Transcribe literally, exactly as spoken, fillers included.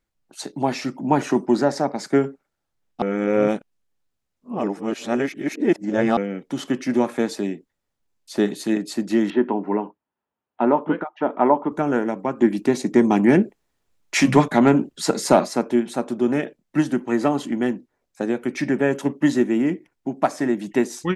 C'est- Moi, je suis, moi, je suis opposé à ça parce que euh, alors, euh, ça, le- je t'ai dit, là, euh, tout ce que tu dois faire, c'est c'est c'est- c'est diriger ton volant. Alors que Oui. quand, tu as- alors que quand la, la boîte de vitesse était manuelle, tu dois Mhm. quand même, ça, ça, ça te, ça te donnait plus de présence humaine. C'est-à-dire que tu devais être plus éveillé pour passer les vitesses. Oui,